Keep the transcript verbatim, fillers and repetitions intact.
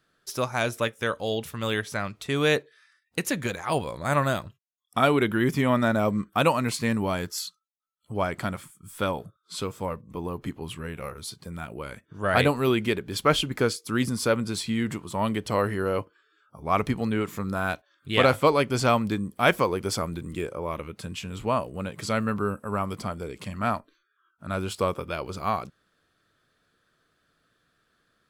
still has like their old familiar sound to it. It's a good album. I don't know. I would agree with you on that album. I don't understand why it's why it kind of fell so far below people's radars in that way. Right. I don't really get it, especially because Threes and Sevens is huge. It was on Guitar Hero. A lot of people knew it from that. Yeah. But I felt like this album didn't. I felt like this album didn't get a lot of attention as well when it because I remember around the time that it came out, and I just thought that that was odd.